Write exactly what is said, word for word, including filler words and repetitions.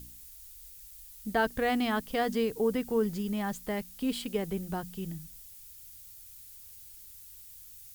डाक्टरै ने आखेआ जे ओह्दे कोल जीने आस्तै किश गै दिन बाकी न।